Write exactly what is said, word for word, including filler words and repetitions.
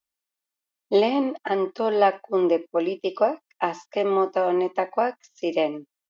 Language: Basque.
Lehen antolakunde politikoak azken mota honetakoak ziren.